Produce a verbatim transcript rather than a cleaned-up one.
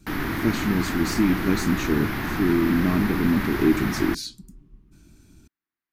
Professionals receive licensure through non-governmental agencies.